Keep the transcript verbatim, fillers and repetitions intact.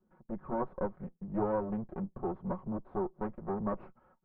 because of your LinkedIn post, Mahmoud. So thank you very much